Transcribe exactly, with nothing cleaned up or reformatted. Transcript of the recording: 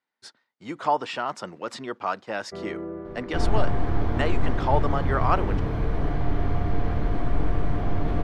You call the shots on what's in your podcast queue. And guess what? Now you can call them on your auto injector.